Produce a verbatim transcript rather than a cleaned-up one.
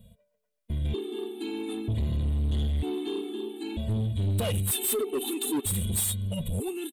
Tijd voor ochtendgodsdienst op honderd